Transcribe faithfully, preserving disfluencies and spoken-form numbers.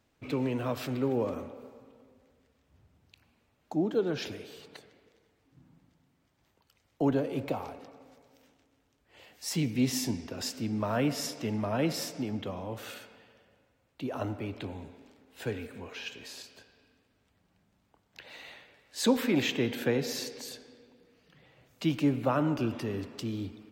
in Hafenlohe. Gut oder schlecht? Oder egal? Sie wissen, dass die meist, den meisten im Dorf die Anbetung völlig wurscht ist. So viel steht fest, die gewandelte, die